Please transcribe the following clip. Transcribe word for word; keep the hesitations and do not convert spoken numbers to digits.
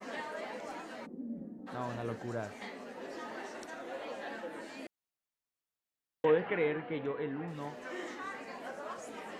No, una locura. ¿Puedes creer que yo el uno